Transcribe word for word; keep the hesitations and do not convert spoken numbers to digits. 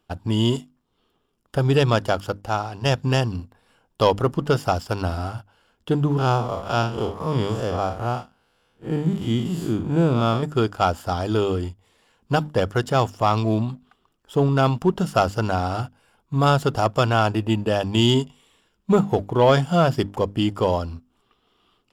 อันนี้ถ้าไม่ได้มาจากศรัทธาแนบแน่นต่อพระพุทธศาสนาจนดูอาอาเออเออเออพระอีสืบเนื่องมาไม่เคยขาดสายเลยนับแต่พระเจ้าฟางุ้มทรงนำพุทธศาสนามาสถาปนาในดินแดนนี้เมื่อหกร้อยห้าสิบกว่าปีก่อน